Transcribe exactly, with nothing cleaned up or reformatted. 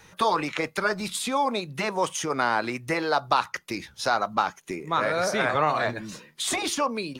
cattoliche tradizioni devozionali della Bhakti, Sara Bhakti, ma eh, sì, eh, però eh, si somiglia